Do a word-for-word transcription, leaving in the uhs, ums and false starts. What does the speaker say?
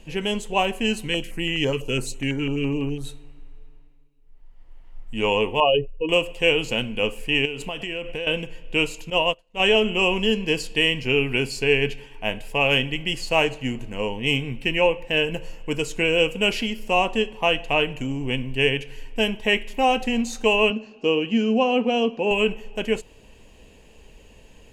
Benjamin's wife is made free of the stews. Your wife, full of cares and of fears, my dear Ben, durst not lie alone in this dangerous age, and finding besides you'd no ink in your pen, with a scrivener she thought it high time to engage. Then take't not in scorn, though you are well born, that your